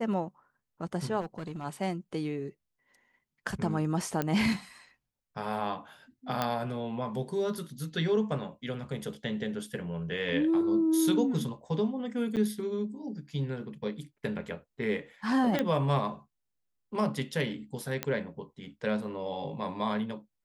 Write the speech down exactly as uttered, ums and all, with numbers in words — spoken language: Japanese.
っても私は怒りませんっていう方もいましたね。ああ、あの、まあ、僕はずっとずっとヨーロッパのいろんな国ちょっと転々としてるもんで、あの、すごくその子供の教育ですごく気になることがいってんだけあって、はい。例えばまあ、まあちっちゃいごさいくらいの子って言ったら、その、まあ周りの